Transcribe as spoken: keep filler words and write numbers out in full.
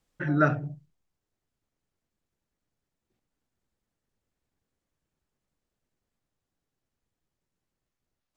حلها.